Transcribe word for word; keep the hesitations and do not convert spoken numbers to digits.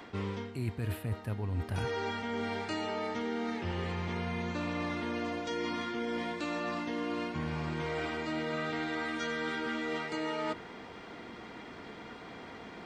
e perfetta volontà.